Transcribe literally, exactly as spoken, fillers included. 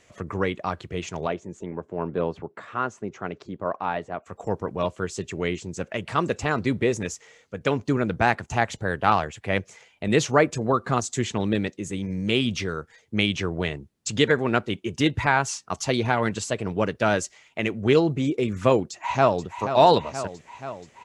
for great occupational licensing reform bills. We're constantly trying to keep our eyes out for corporate welfare situations of, hey, come to town, do business, but don't do it on the back of taxpayer dollars, okay? And this right to work constitutional amendment is a major, major win. To give everyone an update, it did pass. I'll tell you how in just a second and what it does. And it will be a vote held for held, all of us. Held, held.